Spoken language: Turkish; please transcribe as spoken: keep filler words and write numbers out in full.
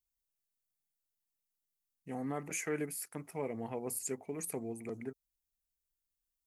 Ya onlarda şöyle bir sıkıntı var ama hava sıcak olursa bozulabilir.